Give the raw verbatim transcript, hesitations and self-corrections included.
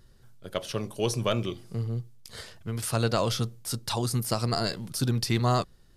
Da gab es schon einen großen Wandel. Mhm. Mir fallen da auch schon zu tausend Sachen an, zu dem Thema.